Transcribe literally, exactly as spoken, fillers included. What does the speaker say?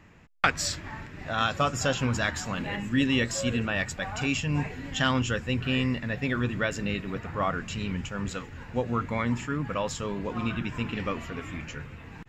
Thoughts? Uh, I thought the session was excellent. It really exceeded my expectation, challenged our thinking, and I think it really resonated with the broader team in terms of what we're going through, but also what we need to be thinking about for the future.